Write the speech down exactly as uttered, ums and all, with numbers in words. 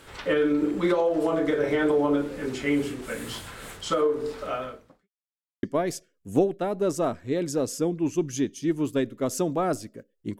And we all want to get a handle on it and changing things. So, uh... principais voltadas à realização dos objetivos da educação básica, inclusive